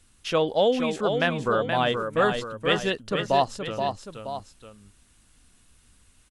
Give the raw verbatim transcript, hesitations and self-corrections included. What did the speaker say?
Shall always Shall remember, always remember my first my visit, to, visit Boston. to Boston.